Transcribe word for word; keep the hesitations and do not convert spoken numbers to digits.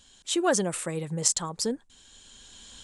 She wasn't afraid of Miss Thompson.